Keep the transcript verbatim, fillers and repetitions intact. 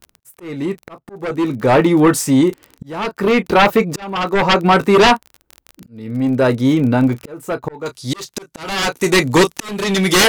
ರಸ್ತೆಯಲ್ಲಿ ತಪ್ಪು ಬದಿಲ್ ಗಾಡಿ ಓಡ್ಸಿ ಯಾಕ್ರೀ ಟ್ರಾಫಿಕ್ ಜಾಮ್ ಆಗೋ ಹಾಗ್ ಮಾಡ್ತೀರಾ? ನಿಮ್ಮಿಂದಾಗಿ ನಂಗ್ ಕೆಲ್ಸಕ್ ಹೋಗಕ್ ಎಷ್ಟ್ ತಡ ಆಗ್ತಿದೆ ಗೊತ್ತೇನ್ರಿ ನಿಮ್ಗೆ?